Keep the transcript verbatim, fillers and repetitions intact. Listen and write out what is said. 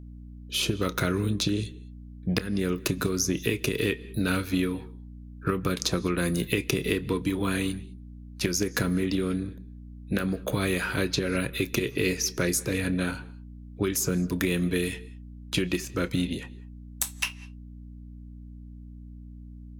Sheebah Karungi, Daniel Kigozi aka Navio, Robert Chagulanyi aka Bobi Wine, Jose Chameleon, Namukwaya Hajara aka Spice Diana, Wilson Bugembe, Judith Babirye.